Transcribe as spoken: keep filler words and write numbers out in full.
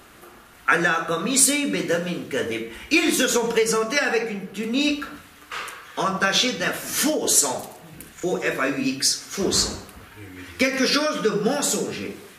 Ils se sont présentés avec une tunique entachée d'un faux sang. O F A U X, faux sang. Quelque chose de mensonger.